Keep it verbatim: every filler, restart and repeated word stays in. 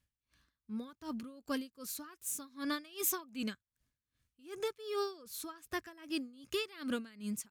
म त ब्रोकोलीको स्वाद सहन नै सक्दिनँ, यद्यपि यो स्वास्थ्यका लागि निकै राम्रो मानिन्छ।